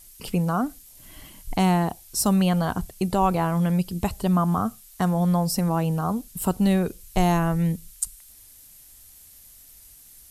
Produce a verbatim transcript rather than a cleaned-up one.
kvinna eh, som menar att idag är hon en mycket bättre mamma än vad hon någonsin var innan. För att nu eh,